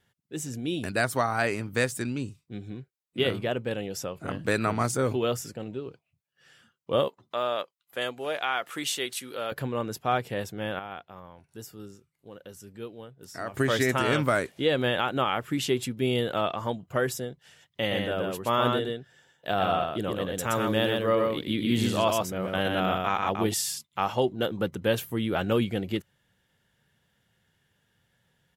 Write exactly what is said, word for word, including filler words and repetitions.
This is me. And that's why I invest in me. Mm-hmm. Yeah, you, know? you got to bet on yourself, man. I'm betting on myself. Who else is going to do it? Well, uh, Fanboy, I appreciate you uh, coming on this podcast, man. I um, This was one. It's a good one. This is I appreciate the invite. Yeah, man. I, no, I appreciate you being a, a humble person and, and uh, responding. responding. Uh, you know, you know, in, in a timely, timely manner, bro. bro. You, you just awesome, awesome, man. And uh, I, I wish, I hope nothing but the best for you. I know you're gonna get